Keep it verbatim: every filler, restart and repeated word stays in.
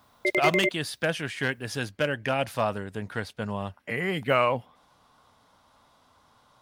I'll make you a special shirt that says "Better Godfather than Chris Benoit." There you go.